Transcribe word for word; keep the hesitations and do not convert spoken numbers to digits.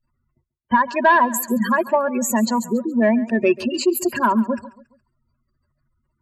Pack your bags with high-quality essentials we'll be wearing for vacations to come with